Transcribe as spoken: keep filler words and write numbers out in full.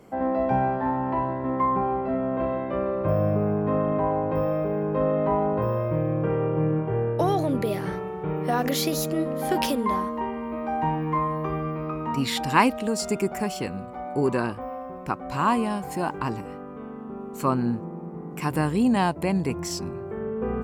Ohrenbär. Hörgeschichten für Kinder. Die streitlustige Köchin oder Papaya für alle von Katharina Bendixen.